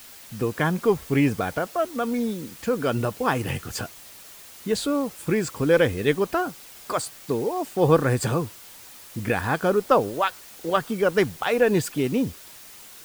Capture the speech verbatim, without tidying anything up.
दोकानको फ्रिजबाट त नमिठो गन्ध पो आइरहेको छ। यसो फ्रिज खोलेर हेरेको त कस्तो फोहोर रहेछ हौ। ग्राहकहरू त वाक वाकी गर्दै बाहिर निस्किए नि।